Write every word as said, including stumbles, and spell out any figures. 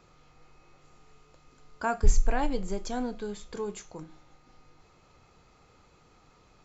как исправить затянутую строчку